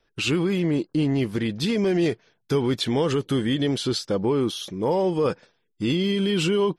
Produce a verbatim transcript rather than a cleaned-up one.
живыми и невредимыми, то, быть может, увидимся с тобою снова, или же, о